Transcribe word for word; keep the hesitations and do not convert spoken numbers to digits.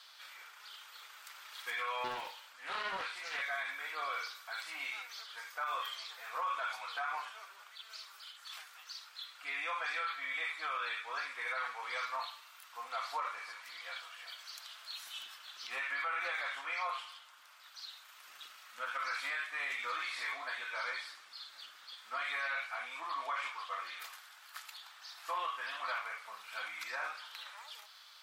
Pero no debo decirme acá en el medio, así sentados en ronda como estamos, que Dios me dio el privilegio de poder integrar un gobierno con una fuerte sensibilidad social. Y desde el primer día que asumimos, nuestro presidente, y lo dice una y otra vez, no hay que dar a ningún uruguayo por perdido. Todos tenemos la responsabilidad